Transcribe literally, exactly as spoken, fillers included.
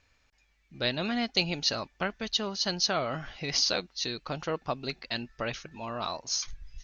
By nominating himself perpetual censor, he sought to control public and private morals.